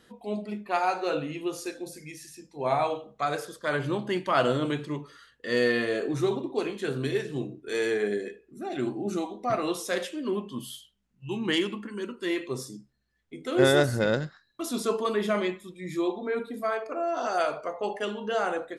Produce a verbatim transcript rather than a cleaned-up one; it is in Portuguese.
complicado ali você conseguir se situar. Parece que os caras não têm parâmetro. É, o jogo do Corinthians mesmo, é, velho, o jogo parou sete minutos no meio do primeiro tempo, assim. Então, isso, uhum. assim, assim, o seu planejamento de jogo meio que vai para qualquer lugar, né? Porque